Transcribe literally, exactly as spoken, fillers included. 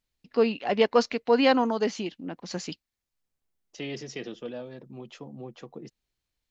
y había cosas que podían o no decir, una cosa así. Sí, sí, sí, eso suele haber mucho, mucho.